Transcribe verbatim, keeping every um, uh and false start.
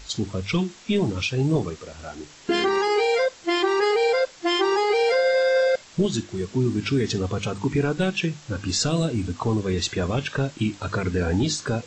слухачоў і ў нашай новай праграме. Музыку, якую вы чуеце на пачатку перадачы, напісала і выконвае спявачка і акардэаністка